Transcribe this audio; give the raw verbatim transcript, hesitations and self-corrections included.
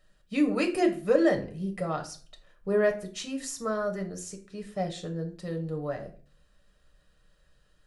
"You wicked villain!" he gasped, whereat the chief smiled in a sickly fashion and turned away.